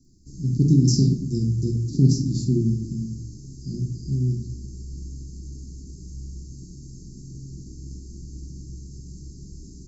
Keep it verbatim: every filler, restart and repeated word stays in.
And putting aside the, the trust issue in here, I, I would